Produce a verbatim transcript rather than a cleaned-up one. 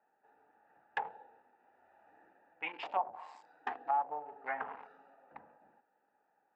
Beachtops Marble Ground.